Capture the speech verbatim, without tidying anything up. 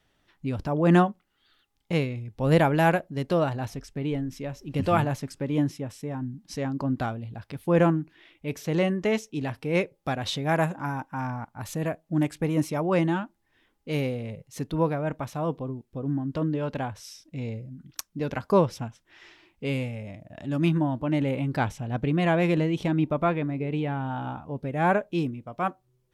Digo, está bueno eh, poder hablar de todas las experiencias y que todas uh-huh. las experiencias sean, sean contables, las que fueron excelentes y las que para llegar a, a, a ser una experiencia buena eh, se tuvo que haber pasado por, por un montón de otras, eh, de otras cosas. Eh, lo mismo, ponele en casa. La primera vez que le dije a mi papá que me quería operar, y mi papá